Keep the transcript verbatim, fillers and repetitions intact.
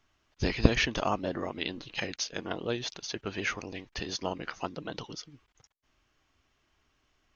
Their connection to Ahmed Rami indicates an at least superficial link to Islamic fundamentalism.